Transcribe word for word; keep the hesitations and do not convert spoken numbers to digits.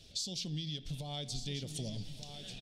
Social media provides a data flow.